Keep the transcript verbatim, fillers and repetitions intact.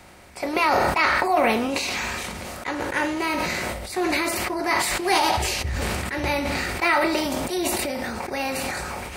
to melt that orange, um, and then someone has to pull that switch, and then that will leave these two with